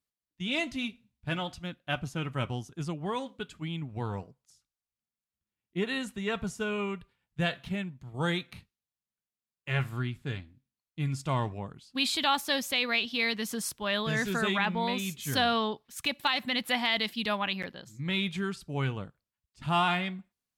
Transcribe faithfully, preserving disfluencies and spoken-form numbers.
The anti-penultimate episode of Rebels is A World Between Worlds. It is the episode that can break everything in Star Wars. We should also say right here, this is spoiler this for is Rebels. Major, so skip five minutes ahead if you don't want to hear this. Major spoiler. Time